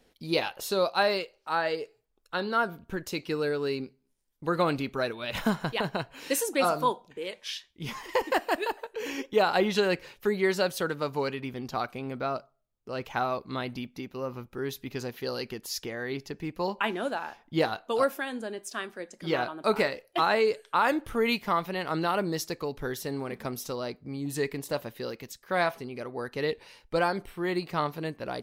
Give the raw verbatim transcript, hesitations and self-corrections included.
Yeah, so I, I, I'm not particularly... We're going deep right away. Yeah. This is basic um, folk, bitch. Yeah. Yeah, I usually, like, for years I've sort of avoided even talking about, like, how my deep, deep love of Bruce, because I feel like it's scary to people. I know that. Yeah. But we're uh, friends, and it's time for it to come yeah, out on the pod. Okay. I, I'm pretty confident. I'm not a mystical person when it comes to, like, music and stuff. I feel like it's craft, and you got to work at it. But I'm pretty confident that I